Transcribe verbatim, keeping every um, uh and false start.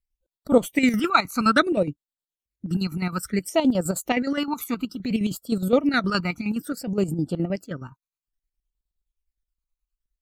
Просто издевается надо мной!» Гневное восклицание заставило его все-таки перевести взор на обладательницу соблазнительного тела.